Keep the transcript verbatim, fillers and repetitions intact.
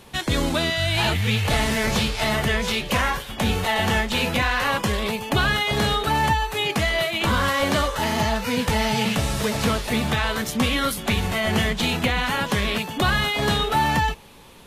Happy energy, energy got the energy got drink Milo every day, Milo every day. With your three balanced meals, beat energy got drink Milo.